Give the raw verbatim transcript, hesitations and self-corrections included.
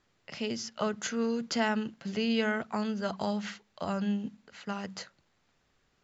He's a true team player on the off and flat.